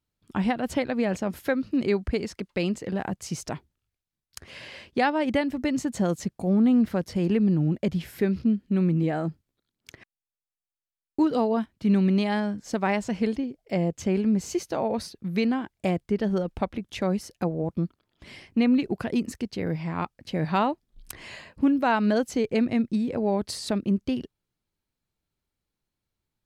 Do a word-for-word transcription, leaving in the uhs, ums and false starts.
Og her der taler vi altså om femten europæiske bands eller artister. Jeg var i den forbindelse taget til Groningen for at tale med nogle af de femten nominerede. Udover de nominerede, så var jeg så heldig at tale med sidste års vinder af det, der hedder Public Choice Awarden, nemlig ukrainske Jerry, Har- Jerry Hall. Hun var med til M M E Awards som en del